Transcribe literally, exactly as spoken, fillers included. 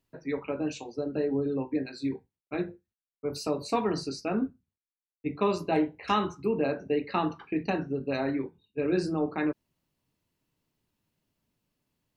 your credentials, then they will log in as you, right? With self-sovereign system, because they can't do that, they can't pretend that they are you. There is no kind of